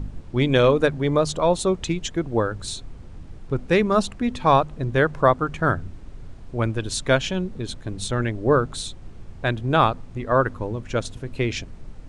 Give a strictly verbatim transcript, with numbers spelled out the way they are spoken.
We know that we must also teach good works, but they must be taught in their proper turn, when the discussion is concerning works and not the article of justification.